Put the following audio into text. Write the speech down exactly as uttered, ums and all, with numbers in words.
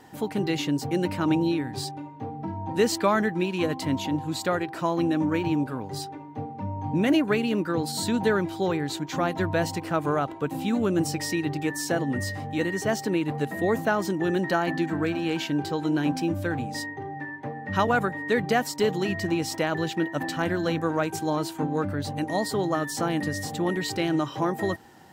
conditions in the coming years. This garnered media attention, who started calling them Radium Girls. Many Radium Girls sued their employers, who tried their best to cover up, but few women succeeded to get settlements, yet it is estimated that four thousand women died due to radiation till the nineteen thirties. However, their deaths did lead to the establishment of tighter labor rights laws for workers and also allowed scientists to understand the harmful effects